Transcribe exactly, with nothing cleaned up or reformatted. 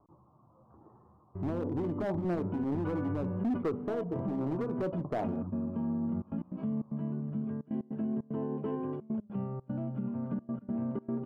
mais il convenait qu'une nouvelle dynastie possède une nouvelle capitale.